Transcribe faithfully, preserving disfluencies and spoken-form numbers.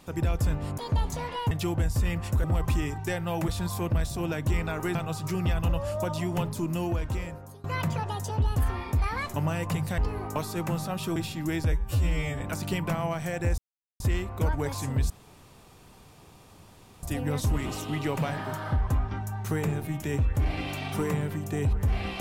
I be doubting. And Job and same, can more pay. There no wishing sold my soul again. I raised an junior, no no. What do you want to know again? On my king can't or say when some show she raised a king. As he came down, I heard her say, God works in mysterious ways. Read your Bible. Pray every day. Pray every day.